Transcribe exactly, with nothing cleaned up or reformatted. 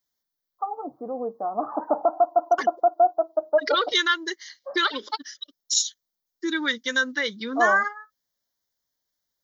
항상 지르고 있지 않아? 그렇긴 한데 그런 지르고 있긴 한데 유난 어.